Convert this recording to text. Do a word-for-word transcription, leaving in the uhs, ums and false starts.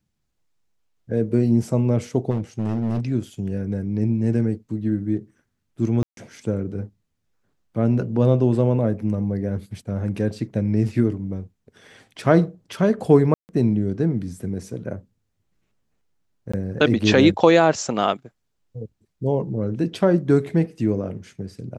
E, böyle insanlar şok olmuş. Ne, ne diyorsun yani? Yani ne, ne demek bu gibi bir duruma düşmüşlerdi. Ben de, bana da o zaman aydınlanma gelmişti. Ha, gerçekten ne diyorum ben? Çay çay koymak deniliyor değil mi bizde mesela? E, Tabii çayı Ege'de. koyarsın abi. Normalde çay dökmek diyorlarmış mesela.